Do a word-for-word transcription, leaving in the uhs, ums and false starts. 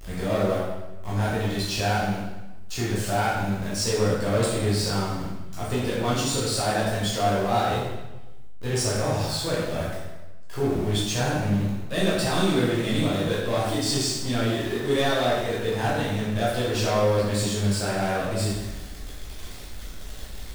the go. Like, I'm happy to just chat and chew the fat and, and see where it goes, because um, I think that once you sort of say that to them straight away, they're just like, oh, sweet, like, cool, we'll just chat, and they end up telling you everything anyway, but like, it's just, you know, without like it, it happening, and after every show I always message them and say, hey, like, this is